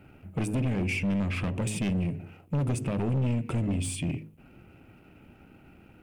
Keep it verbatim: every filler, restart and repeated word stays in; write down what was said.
разделяющими наши опасения, многосторонние комиссии.